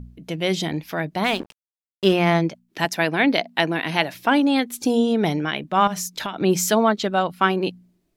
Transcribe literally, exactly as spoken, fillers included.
division for a bank. And that's where I learned it. I learned I had a finance team, and my boss taught me so much about finding